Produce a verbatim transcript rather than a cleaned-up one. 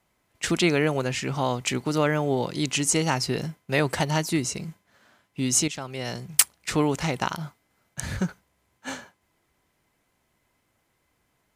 出这个任务的时候只顾做任务，一直接下去，没有看它剧情，语气上面出入太大了。